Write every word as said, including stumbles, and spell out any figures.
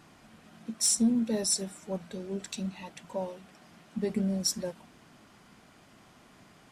It seemed as if what the old king had called "beginner's luck".